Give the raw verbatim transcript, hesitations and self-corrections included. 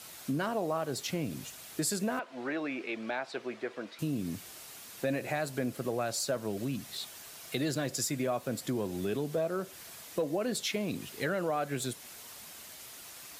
not a lot has changed. This is not really a massively different team than it has been for the last several weeks. It is nice to see the offense do a little better, but what has changed? Aaron Rodgers is